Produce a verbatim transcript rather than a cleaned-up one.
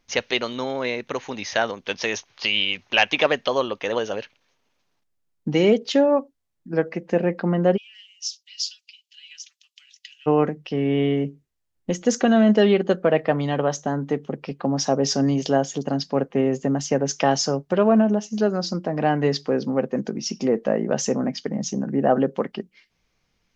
pero no he profundizado. Entonces, sí, platícame todo lo que debo de saber. De hecho, lo que te recomendaría es eso, que traigas ropa para el calor, que estés con la mente abierta para caminar bastante, porque como sabes son islas, el transporte es demasiado escaso, pero bueno, las islas no son tan grandes, puedes moverte en tu bicicleta y va a ser una experiencia inolvidable porque